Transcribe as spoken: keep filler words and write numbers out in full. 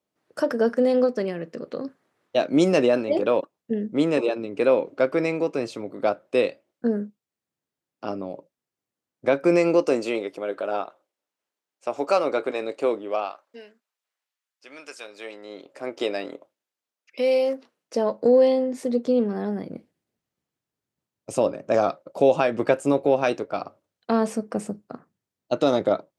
各学年ごとにあるってこと？いや、みんなでやんねんけど、うん。みんなでやんねんけど、学年ごとに種目があって、うん。あの、学年ごとに順位が決まるから、さ、他の学年の競技は、うん、自分たちの順位に関係ないんよ。へえ、じゃあ応援する気にもならないね。そうね。だから後輩、部活の後輩とか。ああ、そっかそっか。あとはなんか